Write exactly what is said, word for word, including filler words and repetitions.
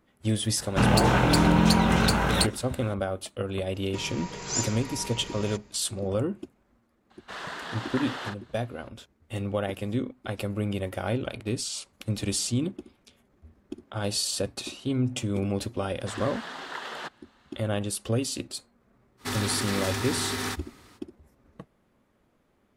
use Viscom as well. If you're talking about early ideation, you can make the sketch a little smaller and put it in the background. And what I can do, I can bring in a guy like this into the scene. I set him to multiply as well, and I just place it in the scene like this.